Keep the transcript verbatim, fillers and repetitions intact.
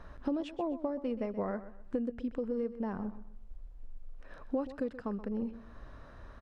how much more worthy they were than the people who live now. What good company!